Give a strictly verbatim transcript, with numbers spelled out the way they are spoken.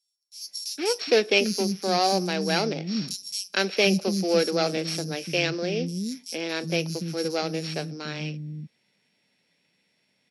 I'm so thankful for all of my wellness. I'm thankful for the wellness of my family, and I'm thankful for the wellness of my